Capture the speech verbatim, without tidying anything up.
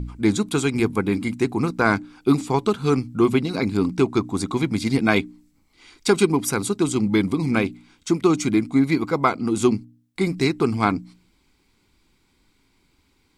để giúp cho doanh nghiệp và nền kinh tế của nước ta ứng phó tốt hơn đối với những ảnh hưởng tiêu cực của dịch covid mười chín hiện nay. Trong chuyên mục Sản xuất tiêu dùng bền vững hôm nay, chúng tôi chuyển đến quý vị và các bạn nội dung Kinh tế tuần hoàn.